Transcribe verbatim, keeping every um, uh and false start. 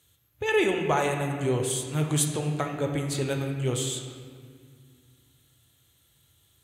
Pero yung bayan ng Diyos na gustong tanggapin sila ng Diyos,